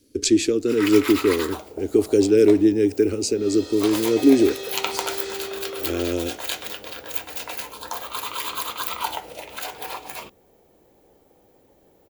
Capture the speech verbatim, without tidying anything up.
Přišel ten exekutor, jako v každé rodině, která se nezodpovědně zadlužuje.